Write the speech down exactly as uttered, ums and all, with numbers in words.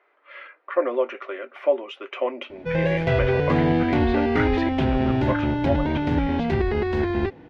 Chronologically, it follows the Taunton period metalworking craze and precedes the Burton Wallington phase.